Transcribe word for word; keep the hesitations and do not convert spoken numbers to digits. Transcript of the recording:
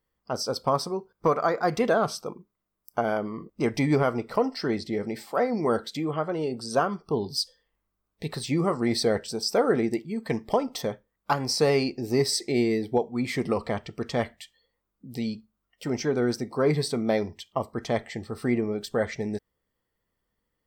as as possible. But I, I did ask them, um, you know, do you have any countries? Do you have any frameworks? Do you have any examples? Because you have researched this thoroughly that you can point to and say this is what we should look at to protect the to ensure there is the greatest amount of protection for freedom of expression in this.